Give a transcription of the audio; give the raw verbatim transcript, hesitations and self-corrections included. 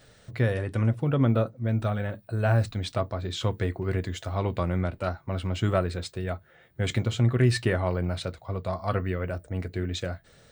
Okei, eli tämmöinen fundamentaalinen lähestymistapa siis sopii, kun yrityksestä halutaan ymmärtää mahdollisimman syvällisesti ja myöskin tuossa niin kuin riskien hallinnassa, että kun halutaan arvioida, että minkä tyylisiä